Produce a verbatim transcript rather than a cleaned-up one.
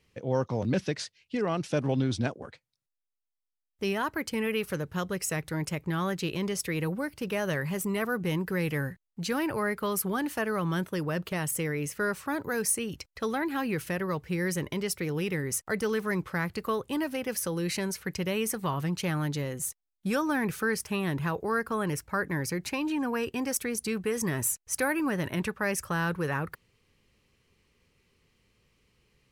Oracle and Mythix here on Federal News Network. The opportunity for the public sector and technology industry to work together has never been greater. Join Oracle's One Federal Monthly webcast series for a front row seat to learn how your federal peers and industry leaders are delivering practical, innovative solutions for today's evolving challenges. You'll learn firsthand how Oracle and its partners are changing the way industries do business, starting with an enterprise cloud without